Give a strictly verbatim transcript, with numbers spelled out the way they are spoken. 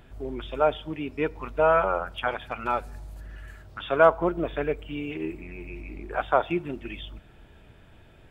ومسألة سوري بي كردا چارە سەر ناکە. مەسەلا کورد مەسەلەکی ئەساسی دەنگری سوور